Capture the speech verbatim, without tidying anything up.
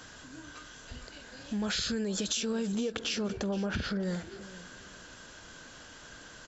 машина я человек чертова машина